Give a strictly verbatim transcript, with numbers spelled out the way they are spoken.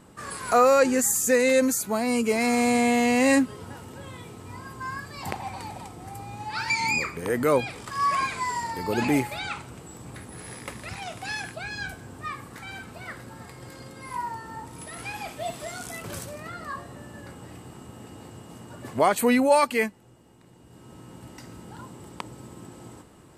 Oh, you see me swinging. Oh, there you go. There go the beef. Watch where you walking.